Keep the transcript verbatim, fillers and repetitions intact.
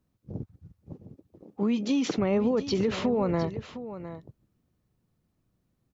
Уйди с моего телефона